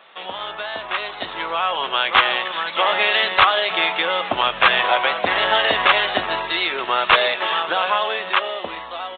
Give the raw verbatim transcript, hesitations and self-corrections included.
One bad bitch and she ride with my gang. Smoking and thought it get good for my pain. I bet ten hundred bands just to see you, my babe. Know how we do it.